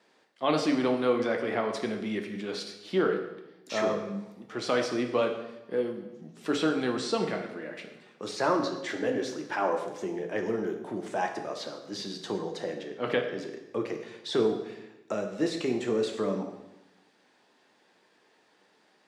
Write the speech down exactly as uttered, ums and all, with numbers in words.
Honestly, we don't know exactly how it's going to be if you just hear it sure. um, precisely, but uh, for certain there was some kind of reaction. Well, sound's a tremendously powerful thing. I learned a cool fact about sound. This is a total tangent. Okay. Is it? Okay. So uh, this came to us from